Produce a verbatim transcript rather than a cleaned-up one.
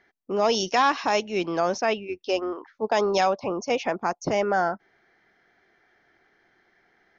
我依家喺元朗西裕徑，附近有停車場泊車嗎